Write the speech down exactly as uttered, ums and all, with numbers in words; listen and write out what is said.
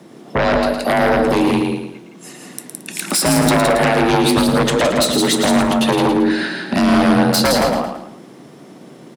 what all of the sounds are, how to use them, which buttons to respond to, and so on.